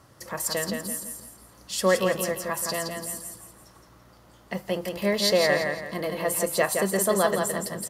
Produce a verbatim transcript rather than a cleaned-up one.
questions, short answer questions. I think pair share, and it has suggested this eleventh sentence.